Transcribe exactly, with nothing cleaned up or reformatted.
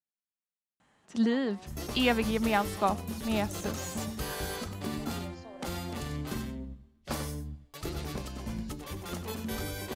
Ett liv, evig gemenskap med Jesus.